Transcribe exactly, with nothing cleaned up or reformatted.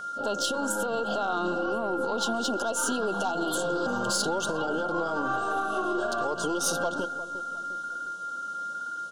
Это чувство, это ну, очень-очень красивый танец. Сложно, наверное. Вот вместе с партнером.